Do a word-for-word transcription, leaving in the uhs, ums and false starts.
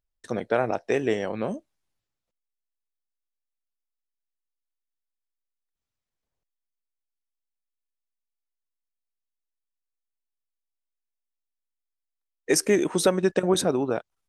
conectar a la tele, ¿o no? Es que justamente tengo esa duda.